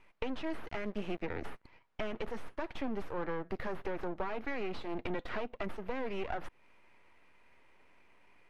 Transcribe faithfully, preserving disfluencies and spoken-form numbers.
interests, and behaviors. And it's a spectrum disorder because there's a wide variation in the type and severity of